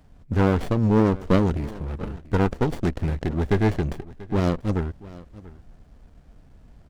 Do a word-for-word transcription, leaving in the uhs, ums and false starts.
There are some moral qualities, however, that are closely connected with efficiency, while others